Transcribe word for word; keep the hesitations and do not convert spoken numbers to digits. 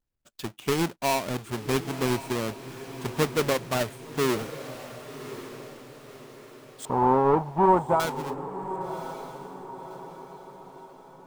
to Cade Otton from Baker Mayfield to put them up by four. So it's do or die for the